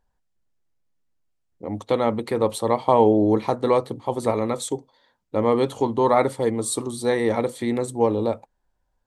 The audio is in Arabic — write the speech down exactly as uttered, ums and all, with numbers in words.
مقتنع بكده بصراحة، ولحد دلوقتي محافظ على نفسه. لما بيدخل دور عارف هيمثله ازاي، عارف يناسبه ولا لا.